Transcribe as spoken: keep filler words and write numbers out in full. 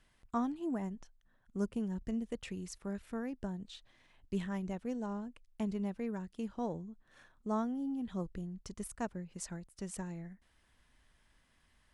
On he went, looking up into the trees for a furry bunch behind every log and in every rocky hole, longing and hoping to discover his heart's desire.